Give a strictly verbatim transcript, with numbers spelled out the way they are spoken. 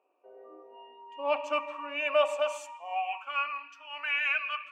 Dot primus has spoken to me in the